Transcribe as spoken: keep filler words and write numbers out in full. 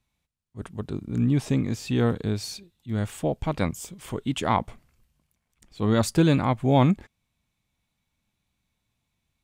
what, what the, the new thing is here is you have four patterns for each A R P. So we are still in A R P one.